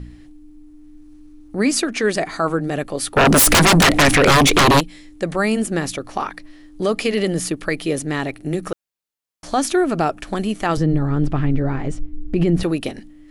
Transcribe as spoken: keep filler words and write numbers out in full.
Researchers at Harvard Medical School discovered that after age eighty, the brain's master clock, located in the suprachiasmatic nucleus, a cluster of about twenty thousand neurons behind your eyes, begins to weaken.